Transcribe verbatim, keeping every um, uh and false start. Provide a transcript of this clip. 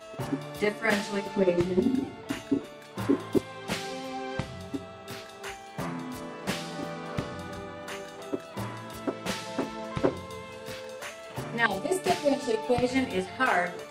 differential equation. Now, this differential equation is hard